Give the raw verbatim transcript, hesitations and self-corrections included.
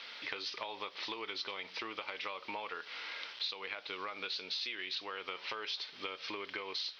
because all the fluid is going through the hydraulic motor. So we had to run this in series, where the first the fluid goes